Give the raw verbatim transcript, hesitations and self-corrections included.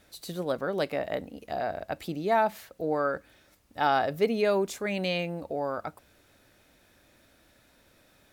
to deliver, like a, a, a P D F or a video training or a